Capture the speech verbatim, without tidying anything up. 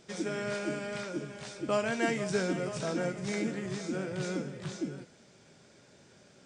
داره نیزه به تنت میریزه